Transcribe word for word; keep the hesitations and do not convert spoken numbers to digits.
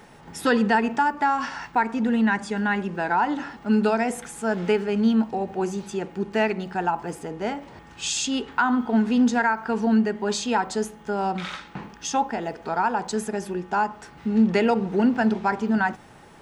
Solidaritatea Partidului Național Liberal. Îmi doresc să devenim o opoziție puternică la P S D și am convingerea că vom depăși acest șoc electoral, acest rezultat deloc bun pentru Partidul Național.